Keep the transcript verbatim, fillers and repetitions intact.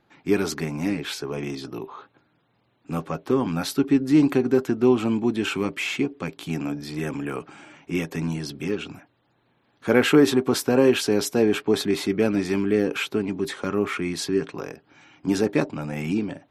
и разгоняешься во весь дух. Но потом наступит день, когда ты должен будешь вообще покинуть землю, и это неизбежно. Хорошо, если постараешься и оставишь после себя на земле что-нибудь хорошее и светлое, незапятнанное имя,